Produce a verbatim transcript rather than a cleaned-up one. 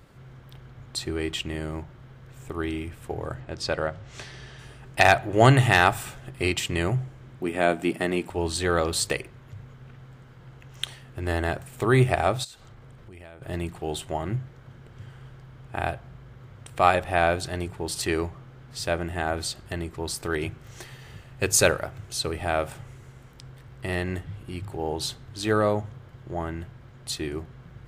two H nu, three, four, et cetera. At one half H nu, we have the n equals zero state. And then at three halves, we have n equals one. At five halves, n equals two. seven halves, n equals three, et cetera. So we have n equals zero, one, two,